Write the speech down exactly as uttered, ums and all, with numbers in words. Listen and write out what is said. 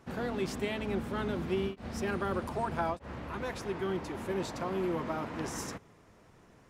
Currently standing in front of the Santa Barbara Courthouse. I'm actually going to finish telling you about this